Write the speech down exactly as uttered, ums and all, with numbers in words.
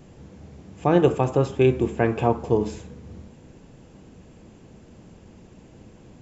find the fastest way to Frankel Close